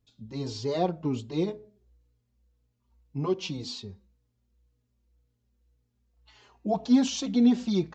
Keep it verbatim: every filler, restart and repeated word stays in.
desertos de notícia. O que isso significa?